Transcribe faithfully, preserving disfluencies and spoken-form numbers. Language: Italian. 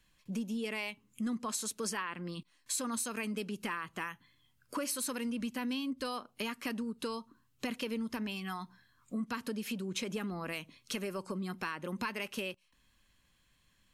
di dire non posso sposarmi, sono sovraindebitata. Questo sovraindebitamento è accaduto perché è venuta meno un patto di fiducia e di amore che avevo con mio padre, un padre che